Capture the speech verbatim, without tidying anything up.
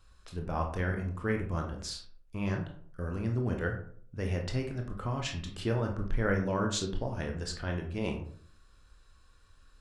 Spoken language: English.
lived about there in great abundance, and, early in the winter, they had taken the precaution to kill and prepare a large supply of this kind of game.